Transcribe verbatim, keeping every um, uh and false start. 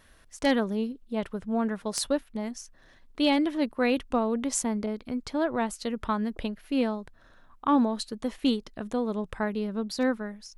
Steadily, yet with wonderful swiftness, the end of the great bow descended until it rested upon the pink field, almost at the feet of the little party of observers.